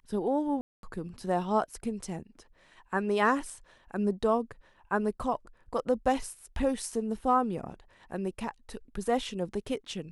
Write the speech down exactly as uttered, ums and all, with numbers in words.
So all were welcome to their heart's content, and the ass and the dog and the cock got the best posts in the farmyard, and the cat took possession of the kitchen,